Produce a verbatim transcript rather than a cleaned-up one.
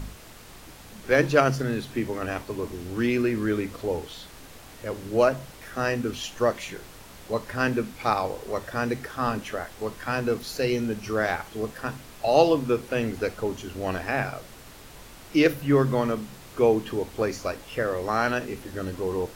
Ben Johnson and his people are going to have to look really, really close at what kind of structure, what kind of power, what kind of contract, what kind of say in the draft, what kind, all of the things that coaches want to have. If you're going to go to a place like Carolina, if you're going to go to a